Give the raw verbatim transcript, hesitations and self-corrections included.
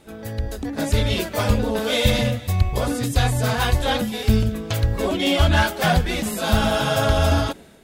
Kazini kwangu we, bosi sasa hataki kuniona kabisa.